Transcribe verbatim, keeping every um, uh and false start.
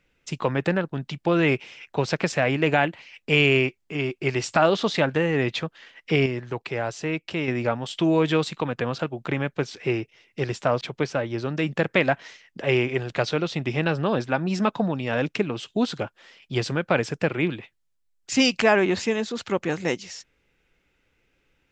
si cometen algún tipo de cosa que sea ilegal, eh, eh, el Estado social de derecho eh, lo que hace que, digamos, tú o yo, si cometemos algún crimen, pues eh, el Estado, pues ahí es donde interpela. Eh, en el caso de los indígenas, no, es la misma comunidad el que los juzga y eso me parece terrible. Sí, claro, ellos tienen sus propias leyes.